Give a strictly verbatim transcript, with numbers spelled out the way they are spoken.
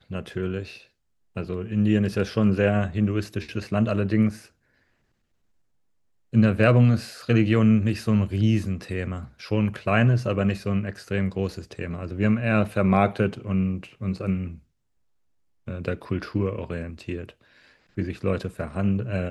natürlich. Also Indien ist ja schon ein sehr hinduistisches Land, allerdings in der Werbung ist Religion nicht so ein Riesenthema. Schon ein kleines, aber nicht so ein extrem großes Thema. Also wir haben eher vermarktet und uns an äh, der Kultur orientiert, wie sich Leute verhand äh,